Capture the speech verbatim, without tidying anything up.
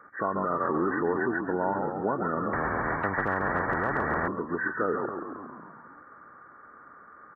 Some natural resources belong at one end and some at the other end of the scope.